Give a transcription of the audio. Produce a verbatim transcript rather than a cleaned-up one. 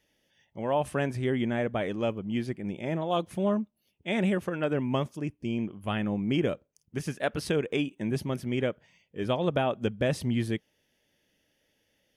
And we're all friends here, united by a love of music in the analog form, and here for another monthly themed vinyl meetup. This is episode eight, and this month's meetup is all about the best music